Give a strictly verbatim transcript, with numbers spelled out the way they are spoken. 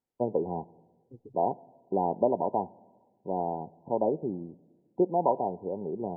đang tự hào. Đó là đó là bảo tàng. Và sau đấy thì trước nói bảo tàng thì em nghĩ là